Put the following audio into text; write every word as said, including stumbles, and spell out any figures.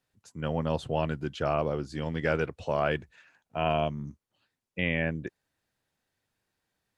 No one else wanted the job. I was the only guy that applied. Um, and